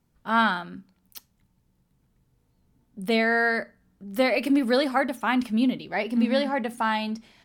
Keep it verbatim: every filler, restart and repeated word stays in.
um, there, there, it can be really hard to find community, right? It can be mm-hmm. really hard to find